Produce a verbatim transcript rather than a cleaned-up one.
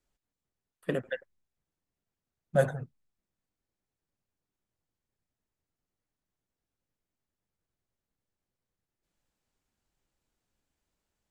فيلم مايكل.